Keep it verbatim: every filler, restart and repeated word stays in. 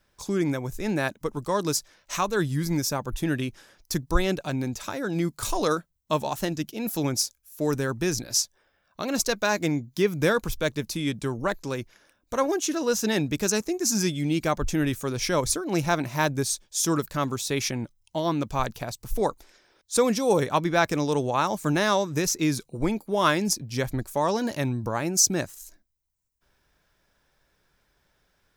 including them within that, but regardless, how they're using this opportunity to brand an entire new color of authentic influence for their business. I'm going to step back and give their perspective to you directly, but I want you to listen in because I think this is a unique opportunity for the show. Certainly haven't had this sort of conversation on the podcast before. So enjoy. I'll be back in a little while. For now, this is Wink Wine's Jeff McFarlane and Brian Smith.